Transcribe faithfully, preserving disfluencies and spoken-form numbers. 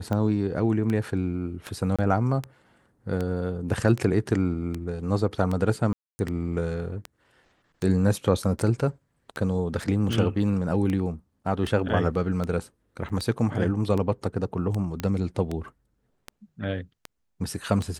ثانوي اول يوم ليا في ال... في الثانويه العامه. آه، دخلت لقيت ال- النظر بتاع المدرسه. ال... الناس بتوع سنه تالتة كانوا داخلين امم. مشاغبين من اول يوم، قعدوا يشاغبوا اي. على باب المدرسه. راح ماسكهم حلق اي. لهم زلبطه كده كلهم قدام الطابور. اي. مسك خمسه